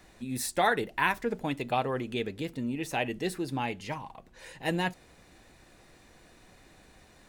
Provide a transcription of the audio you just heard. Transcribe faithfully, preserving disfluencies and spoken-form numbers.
You started after the point that God already gave a gift, and you decided this was my job. And that's